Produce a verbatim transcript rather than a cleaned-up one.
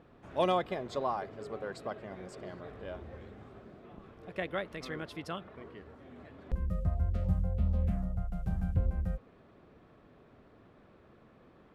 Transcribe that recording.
Oh, no, I can't. July is what they're expecting on this camera, yeah. Okay, great. Thanks very much for your time. Thank you.